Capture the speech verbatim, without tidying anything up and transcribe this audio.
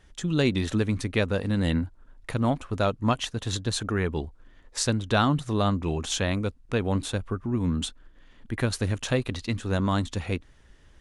Two ladies living together in an inn cannot, without much that is disagreeable, send down to the landlord saying that they want separate rooms, because they have taken it into their minds to hate